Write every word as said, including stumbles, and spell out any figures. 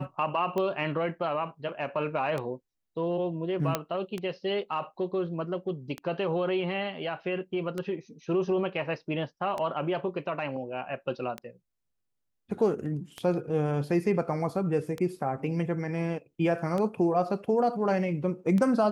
अब आप एंड्रॉइड पर, अब आप जब एप्पल पे आए हो, तो मुझे हम्म। बात बताओ कि जैसे आपको कुछ मतलब कुछ दिक्कतें हो रही हैं, या फिर कि मतलब शुरू शुरू में कैसा एक्सपीरियंस था, और अभी आपको कितना टाइम हो गया एप्पल चलाते हैं? देखो सर, अ, सही सही बताऊंगा सब। जैसे कि स्टार्टिंग में जब मैंने किया था ना, तो थोड़ा सा थोड़ा थोड़ा है ना, एकदम एकदम ज्यादा